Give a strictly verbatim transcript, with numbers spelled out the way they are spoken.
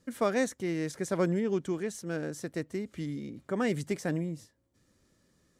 Le forêt, est-ce que, est-ce que ça va nuire au tourisme cet été? Puis comment éviter que ça nuise?